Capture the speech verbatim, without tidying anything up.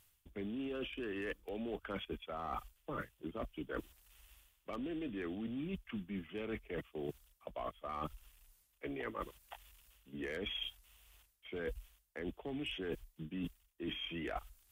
when you share almost cases are fine, it's up to them. But maybe we need to be very careful about our any amount. Yes, say and come say be a seer.